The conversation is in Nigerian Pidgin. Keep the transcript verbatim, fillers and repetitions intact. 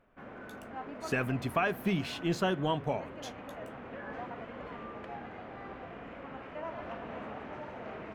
seventy-five fish inside one pot.